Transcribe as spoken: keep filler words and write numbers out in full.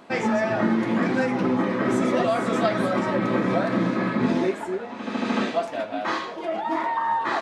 Thanks, man. This is what ours was like when I was here. What? They must have had it.